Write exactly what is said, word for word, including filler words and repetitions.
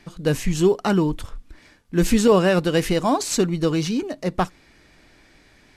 d'un fuseau à l'autre. Le fuseau horaire de référence, celui d'origine, est par